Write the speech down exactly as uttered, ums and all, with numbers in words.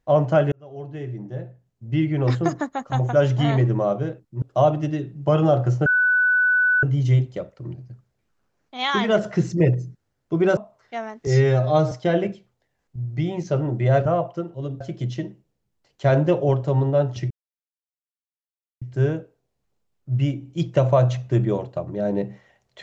Antalya'da ordu evinde. Bir gün olsun kamuflaj Evet. giymedim abi. Abi dedi barın arkasında D J'lik yaptım dedi. E Bu Yani. biraz kısmet. Bu biraz Evet. e, askerlik. Bir insanın bir yer ne yaptın? Oğlum erkek için kendi ortamından çıktığı bir ilk defa çıktığı bir ortam. Yani